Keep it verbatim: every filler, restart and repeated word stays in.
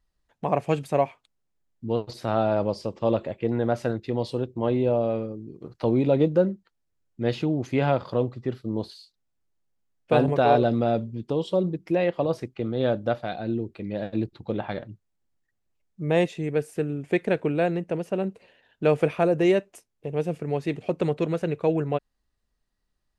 ما اعرفهاش بصراحه. بص هبسطها لك، اكن مثلا في ماسوره ميه طويله جدا، ماشي، وفيها خرام كتير في النص. فانت فاهمك اه. لما بتوصل بتلاقي خلاص الكميه، الدفع قل والكميه قلت وكل حاجه قلت. ماشي، بس الفكره كلها ان انت مثلا لو في الحاله ديت، يعني مثلا في المواسير بتحط موتور مثلا يقوي الميه،